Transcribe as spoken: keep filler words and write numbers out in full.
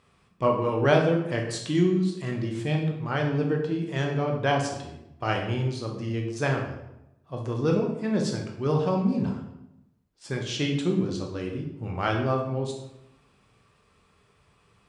but will rather excuse and defend my liberty and audacity by means of the example of the little innocent Wilhelmina, since she too is a lady whom I love most